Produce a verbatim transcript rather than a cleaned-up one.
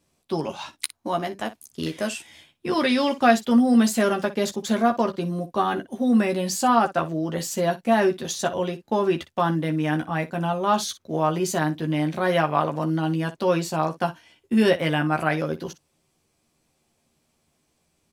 tuloa. Huomenta, kiitos. Juuri julkaistun Huumeseurantakeskuksen raportin mukaan huumeiden saatavuudessa ja käytössä oli covid-pandemian aikana laskua lisääntyneen rajavalvonnan ja toisaalta yöelämärajoitus.